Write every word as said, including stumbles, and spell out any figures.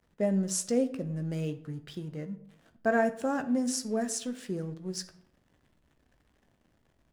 been mistaken," the maid repeated. "But I thought Miss Westerfield was